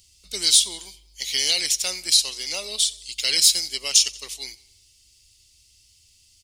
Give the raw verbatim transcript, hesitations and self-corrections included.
del sur en general están desordenados y carecen de valles profundos.